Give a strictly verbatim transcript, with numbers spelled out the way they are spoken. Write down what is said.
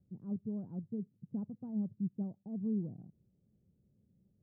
and outdoor outfits, Shopify helps you sell everywhere.